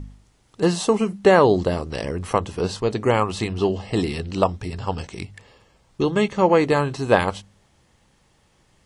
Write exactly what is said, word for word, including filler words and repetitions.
There's a sort of dell down there in front of us where the ground seems all hilly and lumpy and hummocky. We'll make our way down into that.